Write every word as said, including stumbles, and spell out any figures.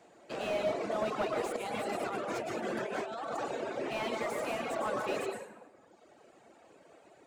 and knowing what your stance is on watching the rebuild and your stance on Facebook.